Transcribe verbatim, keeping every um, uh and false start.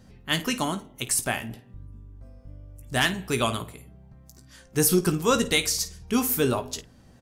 and click on Expand. Then click on OK. This will convert the text to fill object.